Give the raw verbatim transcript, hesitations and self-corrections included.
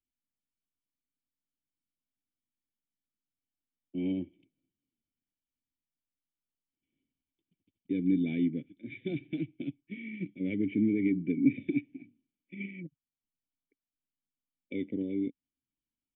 اه. يا ابن اللعيبة. انا بحب الفيلم ده جدا. كانوا